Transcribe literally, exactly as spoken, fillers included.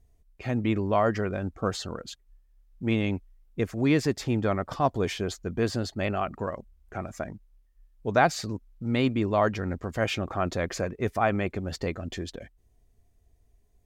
can be larger than personal risk. Meaning, if we as a team don't accomplish this, the business may not grow, kind of thing. Well, that's maybe larger in a professional context than if I make a mistake on Tuesday.